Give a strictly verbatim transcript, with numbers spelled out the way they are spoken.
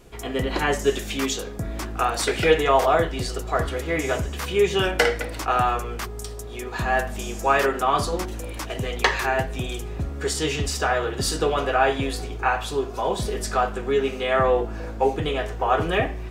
and then it has the diffuser. Uh, so here they all are. These are the parts right here. You got the diffuser, um, you have the wider nozzle, and then you have the precision styler. This is the one that I use the absolute most. It's got the really narrow opening at the bottom there.